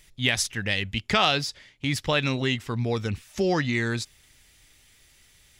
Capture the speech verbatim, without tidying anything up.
yesterday because he's played in the league for more than four years.